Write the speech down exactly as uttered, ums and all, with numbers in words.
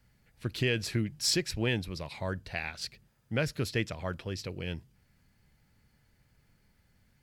for kids who six wins was a hard task. Mexico State's a hard place to win.